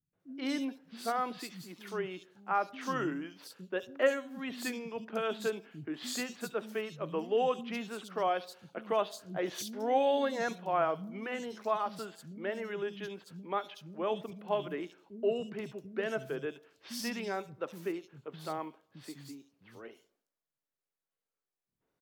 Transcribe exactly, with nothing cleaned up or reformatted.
in Psalm sixty-three are truths that every single person who sits at the feet of the Lord Jesus Christ across a sprawling empire of many classes, many religions, much wealth and poverty, all people benefited sitting at the feet of Psalm sixty-three.